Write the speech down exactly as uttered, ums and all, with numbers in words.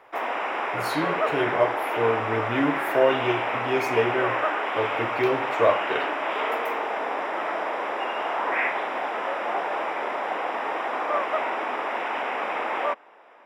The suit came up for review four years later, but the Guild dropped it.